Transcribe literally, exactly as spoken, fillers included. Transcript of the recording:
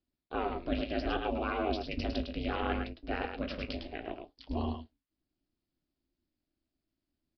Um, but he does not allow us to be tempted beyond that which we can handle. Wow.